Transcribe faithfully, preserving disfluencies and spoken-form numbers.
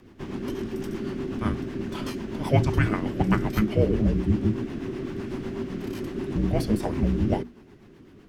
แต่ถ้าเขาจะไปหาคนไหนเอาเป็นพ่อของลูกก็สงสัยลูกว่ะ